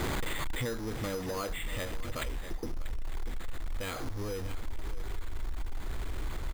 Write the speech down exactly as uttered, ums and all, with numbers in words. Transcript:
paired with my large test device that would